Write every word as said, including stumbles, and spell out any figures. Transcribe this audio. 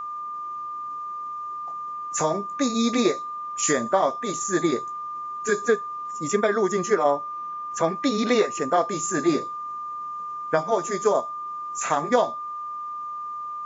从第一列选到第四列，这这已经被录进去了哦。从第一列选到第四列，然后去做常用